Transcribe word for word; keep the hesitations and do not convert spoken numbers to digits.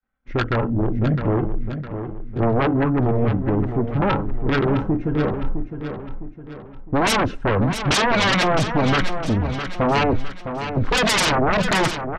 check out what we built, or what we're going to want to build for tomorrow. Hey, let's go check it out. Let's go check it out. Let's go check it out. Well, that was fun. Now we're going on to the next thing. So, we'll put on a